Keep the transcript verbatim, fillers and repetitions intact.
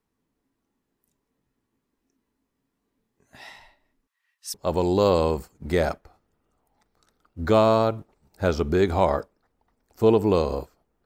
of a love gap. God has a big heart, full of love,